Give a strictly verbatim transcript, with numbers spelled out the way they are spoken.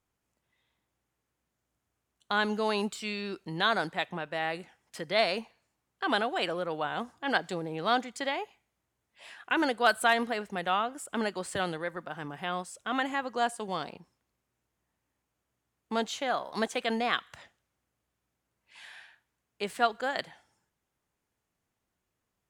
I'm going to not unpack my bag today. I'm going to wait a little while. I'm not doing any laundry today. I'm going to go outside and play with my dogs. I'm going to go sit on the river behind my house. I'm going to have a glass of wine. I'm going to chill. I'm going to take a nap. It felt good.